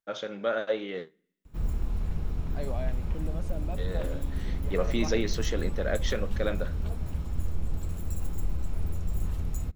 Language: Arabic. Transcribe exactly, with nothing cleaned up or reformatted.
عشان بقى ي... ايوه يعني كل مثلا مبنى يبقى فيه زي السوشيال انتراكشن والكلام ده.